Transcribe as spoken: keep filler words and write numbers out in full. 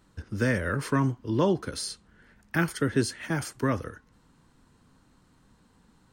there from Iolcus, after his half-brother.